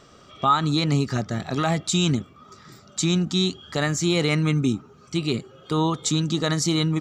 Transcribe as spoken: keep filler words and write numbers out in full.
पान ये नहीं खाता है। अगला है चीन, चीन की करेंसी है रेनमिनबी, ठीक है। तो चीन की करेंसी रेन